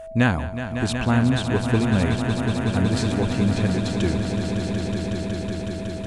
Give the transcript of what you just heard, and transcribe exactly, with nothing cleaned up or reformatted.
Now, his plans were fully made, and this is what he intended to do.